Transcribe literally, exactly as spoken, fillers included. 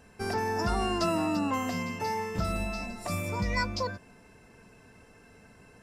うーん、そんなこと